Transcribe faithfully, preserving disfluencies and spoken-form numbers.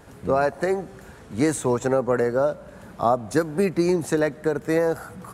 तो I think ये सोचना पड़ेगा, आप जब भी टीम सिलेक्ट करते हैं